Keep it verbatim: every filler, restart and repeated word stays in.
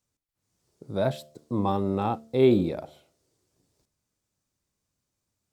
Vestmannaeyjar